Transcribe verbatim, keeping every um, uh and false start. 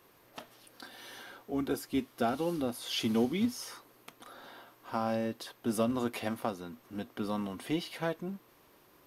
Und es geht darum, dass Shinobis halt besondere Kämpfer sind mit besonderen Fähigkeiten